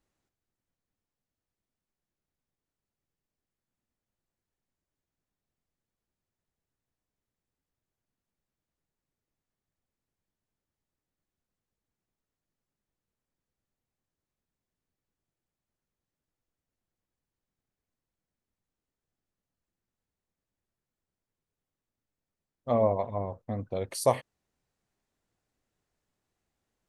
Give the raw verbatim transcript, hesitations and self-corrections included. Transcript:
اه اه فهمت عليك، صح.